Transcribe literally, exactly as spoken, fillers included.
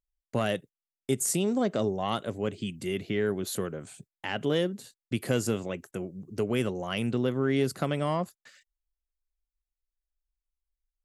but it seemed like a lot of what he did here was sort of ad-libbed because of like the the way the line delivery is coming off.